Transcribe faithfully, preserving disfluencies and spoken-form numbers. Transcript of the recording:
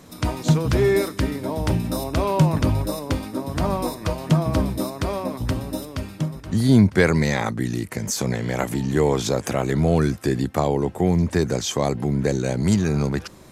Non so dirti no, no, no, no, no, no, no, no, no, no, no. Gli Impermeabili, canzone meravigliosa tra le molte di Paolo Conte dal suo album del millenovecento.